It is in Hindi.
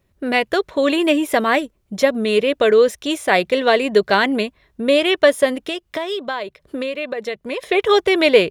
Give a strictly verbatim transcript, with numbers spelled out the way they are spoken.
मैं तो फूली नहीं समाई जब मेरे पड़ोस की साइकिल वाली दुकान में मेरे पसंद के कई बाइक मेरे बजट में फिट होते मिले।